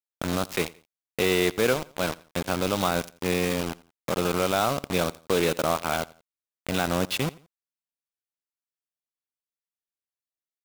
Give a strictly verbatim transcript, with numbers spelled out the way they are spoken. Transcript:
no sé. Eh, pero bueno, pensándolo más eh, por otro lado, digamos que podría trabajar en la noche.